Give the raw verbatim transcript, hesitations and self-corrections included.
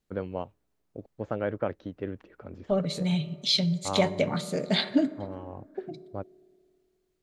でもまあ、お子さんがいるから聞いてるっていう感じですそうですかね。ね。一緒に付き合ってあます。あ、ああ、まあ、